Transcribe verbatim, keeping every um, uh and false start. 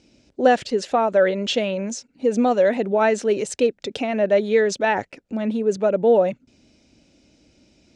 Left his father in chains, his mother had wisely escaped to Canada years back, when he was but a boy.